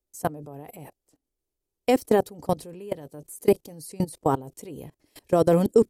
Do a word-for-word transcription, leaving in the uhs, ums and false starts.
som är bara ett. Efter att hon kontrollerat att strecken syns på alla tre radar hon upp